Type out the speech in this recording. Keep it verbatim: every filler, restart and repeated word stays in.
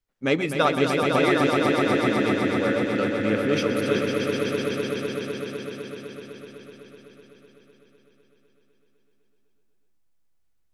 Maybe it's not just the officials.